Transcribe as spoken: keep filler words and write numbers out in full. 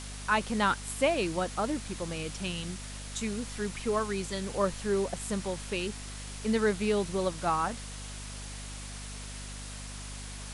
I cannot say what other people may attain to through pure reason or through a simple faith in the revealed will of God.